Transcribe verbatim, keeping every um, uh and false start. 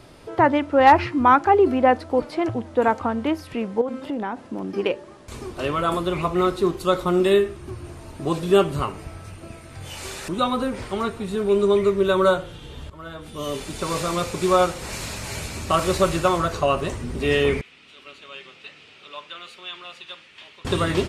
তাদের প্রয়াস মা কালী বিরাজ করছেন উত্তরাখণ্ডের শ্রী বদ্রীনাথ মন্দিরে। আর এবারে আমাদের ভাবনা হচ্ছে উত্তরাখণ্ডের বদ্রীনাথ ধাম পুজো। আমাদের আমরা কিছু বন্ধু বান্ধব মিলে আমরা আমরা ইচ্ছা করতে আমরা প্রতিবার তারকেশ্বর যেতাম আমরা খাওয়াতে, যে সেবাই করতে। তো লকডাউনের সময় আমরা সেটা করতে পারিনি।